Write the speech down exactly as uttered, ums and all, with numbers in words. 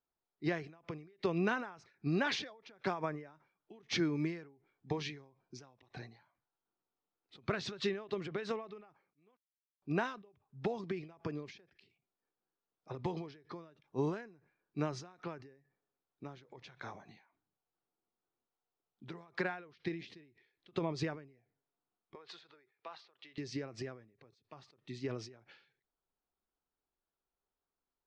Ja ich naplním. Je to na nás. Naše očakávania určujú mieru Božieho zaopatrenia. Som presvedčený o tom, že bez ohľadu na nádob Boh by ich naplnil všetky. Ale Boh môže konať len na základe nášho očakávania. druhá. Kráľov štyri štyri. Toto mám zjavenie. Povedz susedovi, pastor ti ide zdieľať zjavenie. Povedz, pastor ti zdieľa zjavenie.